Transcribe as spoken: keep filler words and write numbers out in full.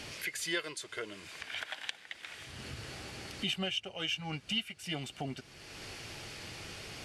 fixieren zu können. Ich möchte euch nun die Fixierungspunkte